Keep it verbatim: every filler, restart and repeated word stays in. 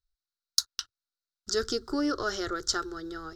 Jo Kikuyu ohero chamo nyoyo.